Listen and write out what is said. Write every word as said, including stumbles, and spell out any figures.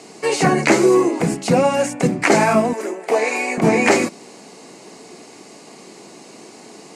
Shining through with just a cloud away, way.